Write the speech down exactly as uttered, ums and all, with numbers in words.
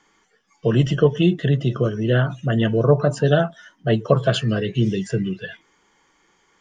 Politikoki kritikoak dira, baina borrokatzera baikortasunarekin deitzen dute.